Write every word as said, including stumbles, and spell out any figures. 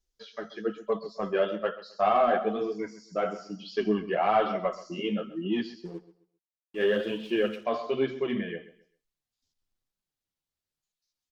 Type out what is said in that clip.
estimativa de quanto a sua viagem vai custar e todas as necessidades assim, de seguro de viagem, vacina, visto. E aí a gente, eu te passo tudo isso por e-mail.